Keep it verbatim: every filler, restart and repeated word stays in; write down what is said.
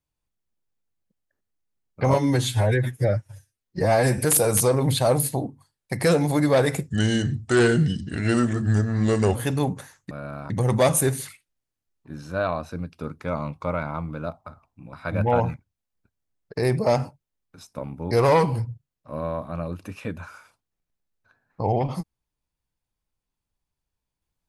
كمان اه. مش عارفها. يعني بتسأل السؤال ومش عارفه، انت كده المفروض يبقى عليك اتنين تاني غير الاتنين اللي انا واخدهم، آه، يبقى أربعة صفر. ازاي عاصمة تركيا أنقرة يا عم؟ لأ، حاجة ما تانية. ايه بقى؟ يا اسطنبول. راجل. اه، انا قلت كده. هو